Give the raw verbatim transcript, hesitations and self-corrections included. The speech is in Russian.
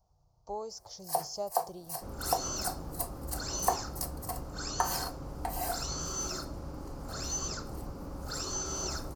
поиск шестьдесят три